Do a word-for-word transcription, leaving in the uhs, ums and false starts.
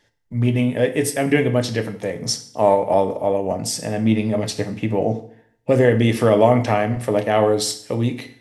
meeting. Uh, it's I'm doing a bunch of different things all all all at once, and I'm meeting a bunch of different people, whether it be for a long time, for like hours a week,